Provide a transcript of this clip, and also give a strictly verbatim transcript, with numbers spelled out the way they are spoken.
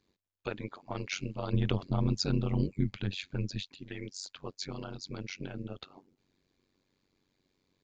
Bei den Comanchen waren jedoch Namensänderungen üblich, wenn sich die Lebenssituation eines Menschen änderte.